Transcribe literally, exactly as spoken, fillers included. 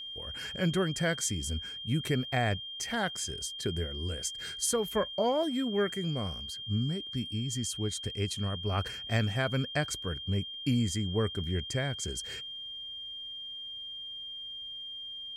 And during tax season, you can add taxes to their list. So for all you working moms, make the easy switch to H and R Block and have an expert make easy work of your taxes.